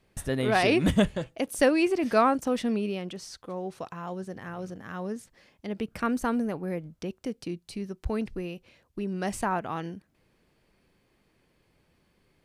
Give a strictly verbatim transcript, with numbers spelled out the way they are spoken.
destination. Right? It's so easy to go on social media and just scroll for hours and hours and hours, and it becomes something that we're addicted to, to the point where we miss out on